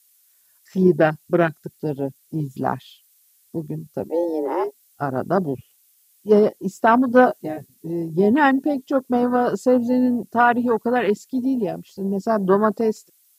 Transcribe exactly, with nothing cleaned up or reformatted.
kıyıda bıraktıkları izler. Bugün tabii yine arada bul. Ya İstanbul'da yani, e, yenen pek çok meyve sebzenin tarihi o kadar eski değil ya. İşte mesela domates